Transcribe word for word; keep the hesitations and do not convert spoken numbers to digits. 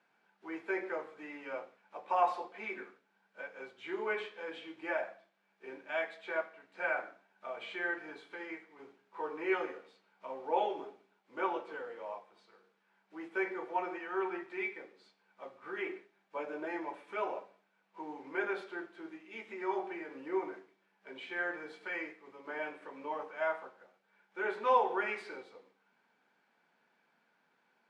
We think of the uh, Apostle Peter, as Jewish as you get, in Acts chapter ten, uh, shared his faith with Cornelius, a Roman military officer. We think of one of the early deacons, a Greek by the name of Philip, who ministered to the Ethiopian eunuch and shared his faith with a man from North Africa. There's no racism